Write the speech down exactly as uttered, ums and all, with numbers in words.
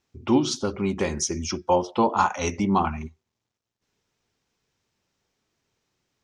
Tour statunitense di supporto a Eddie Money.